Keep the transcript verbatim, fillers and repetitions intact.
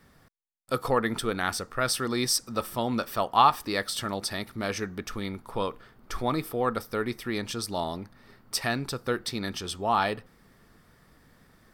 According to a NASA press release, the foam that fell off the external tank measured between, quote, twenty-four to thirty-three inches long, ten to thirteen inches wide,